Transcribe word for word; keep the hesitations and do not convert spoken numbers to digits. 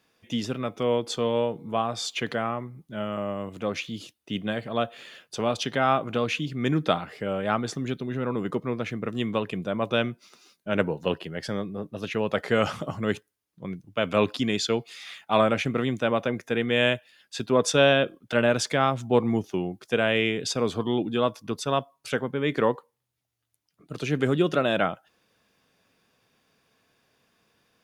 teaser na to, co vás čeká uh, v dalších týdnech, ale co vás čeká v dalších minutách. Uh, já myslím, že to můžeme rovnou vykopnout naším prvním velkým tématem, uh, nebo velkým, jak jsem naznačoval, tak uh, ono jich oni úplně velký nejsou, ale naším prvním tématem, kterým je situace trenérská v Bournemouthu, který se rozhodl udělat docela překvapivý krok, protože vyhodil trenéra,